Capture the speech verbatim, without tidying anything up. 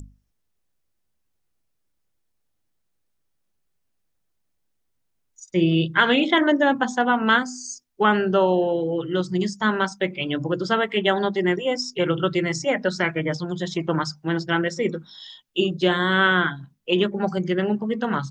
Sí, a mí realmente me pasaba más cuando los niños estaban más pequeños, porque tú sabes que ya uno tiene diez y el otro tiene siete, o sea que ya son muchachitos más o menos grandecitos y ya ellos como que entienden un poquito más.